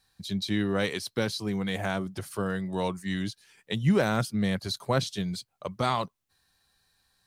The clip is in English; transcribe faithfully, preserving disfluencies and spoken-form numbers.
attention to, right? Especially when they have differing worldviews. And you asked Mantis questions about